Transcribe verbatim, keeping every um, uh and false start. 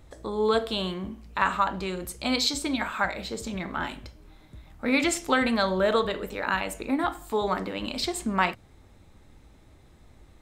looking at hot dudes, and it's just in your heart, it's just in your mind. Or you're just flirting a little bit with your eyes, but you're not full on doing it. It's just micro.